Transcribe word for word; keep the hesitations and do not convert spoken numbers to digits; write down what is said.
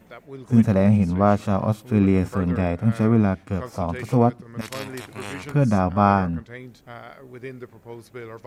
ซึ่งแสดงเห็นว่าชาวออสเตรเลียส่วนใหญ่ต้องใช้เวลาเกือบสองทศวรรษเพื่อดาวน์บ้าน